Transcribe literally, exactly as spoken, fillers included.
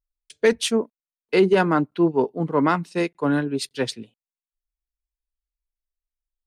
sospecho, ella mantuvo un romance con Elvis Presley.